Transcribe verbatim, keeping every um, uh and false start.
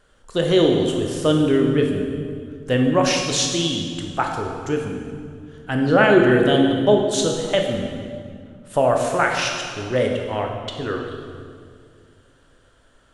The hills with thunder riven, then rushed the steed to battle driven, and louder than the bolts of heaven, far flashed the red artillery.